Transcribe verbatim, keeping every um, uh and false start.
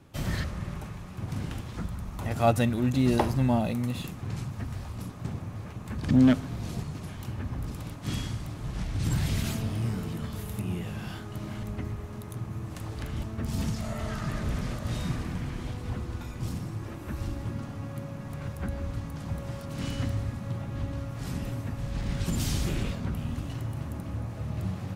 Ja, gerade sein Ulti, das ist nun mal eigentlich... Ja.